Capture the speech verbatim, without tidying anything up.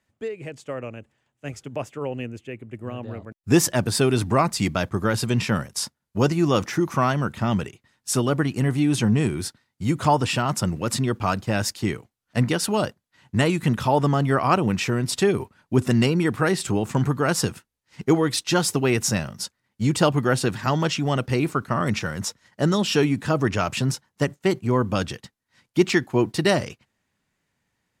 Big head start on it, thanks to Buster Olney and this Jacob deGrom no rumor. This episode is brought to you by Progressive Insurance. Whether you love true crime or comedy, celebrity interviews or news, you call the shots on what's in your podcast queue. And guess what? Now you can call them on your auto insurance too, with the Name Your Price tool from Progressive. It works just the way it sounds. You tell Progressive how much you want to pay for car insurance, and they'll show you coverage options that fit your budget. Get your quote today